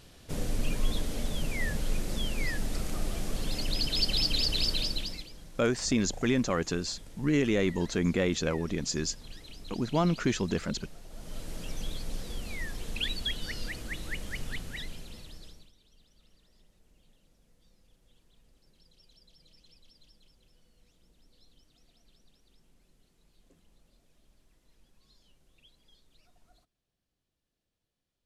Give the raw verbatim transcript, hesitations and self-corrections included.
Both seen as brilliant orators, really able to engage their audiences, but with one crucial difference.